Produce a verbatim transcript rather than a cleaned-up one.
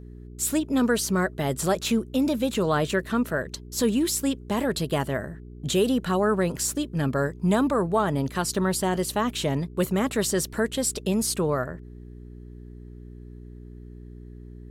Sleep Number smart beds let you individualize your comfort so you sleep better together. J D Power ranks Sleep Number number one in customer satisfaction with mattresses purchased in-store.